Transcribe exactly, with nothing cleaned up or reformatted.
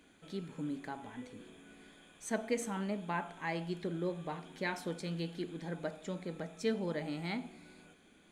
की भूमिका बांधी। सबके सामने बात आएगी तो लोग बाग क्या सोचेंगे कि उधर बच्चों के बच्चे हो रहे हैं,